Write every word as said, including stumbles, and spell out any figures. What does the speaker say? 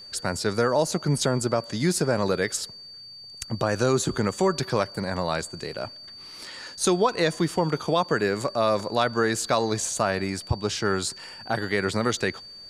expensive. There are also concerns about the use of analytics by those who can afford to collect and analyze the data. So what if we formed a cooperative of libraries, scholarly societies, publishers, aggregators, and other stakeholders